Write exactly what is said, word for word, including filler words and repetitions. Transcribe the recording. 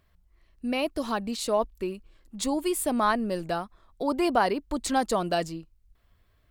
ਮੈਂ ਤੁਹਾਡੀ ਸ਼ੌਪ 'ਤੇ ਜੋ ਵੀ ਸਮਾਨ ਮਿਲਦਾ ਉਹਦੇ ਬਾਰੇ ਪੁੱਛਣਾ ਚਾਹੁੰਦਾ ਜੀ।